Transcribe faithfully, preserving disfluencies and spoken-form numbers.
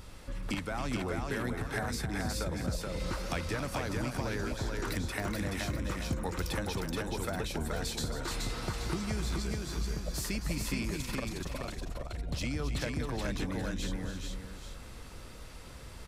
Evaluate, Evaluate bearing capacity and settlement. settlement. Identify, Identify weak layers, layers contamination, contamination, or potential, potential liquefaction risks. Who uses it? Uses it? C P T is trusted by geotechnical engineers,